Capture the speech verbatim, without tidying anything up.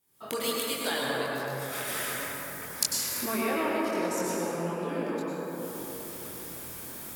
På riktigt däremot. Vad gör man?